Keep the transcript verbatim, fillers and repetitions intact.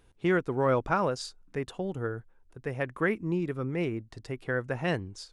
Here at the royal palace, they told her that they had great need of a maid to take care of the hens.